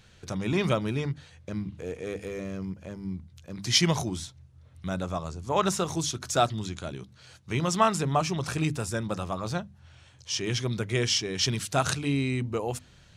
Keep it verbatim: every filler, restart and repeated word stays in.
את המילים, והמילים הם, הם, הם, הם תשעים אחוז מהדבר הזה, ועוד עשרה אחוז של קצת מוזיקליות. ועם הזמן זה משהו מתחיל להתאזן בדבר הזה, שיש גם דגש שנפתח לי באופן...